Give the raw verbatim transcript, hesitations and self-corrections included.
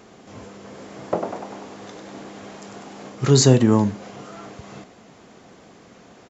разорен